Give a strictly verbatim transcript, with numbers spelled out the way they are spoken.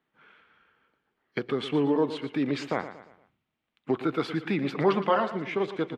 Это своего рода святые места. Вот это святые места. Можно по-разному еще раз к этому